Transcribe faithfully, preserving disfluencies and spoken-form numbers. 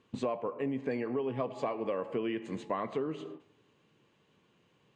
up or anything, it really helps out with our affiliates and sponsors.